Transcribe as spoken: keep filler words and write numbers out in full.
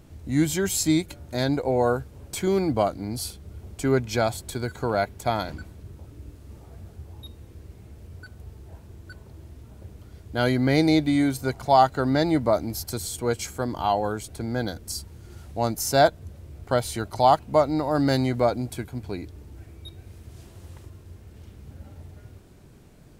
Use your seek and or tune buttons to adjust to the correct time. Now you may need to use the clock or menu buttons to switch from hours to minutes. Once set, press your clock button or menu button to complete.